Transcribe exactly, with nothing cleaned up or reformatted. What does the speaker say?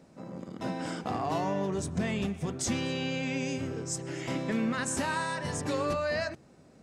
All those painful tears, and my side is going.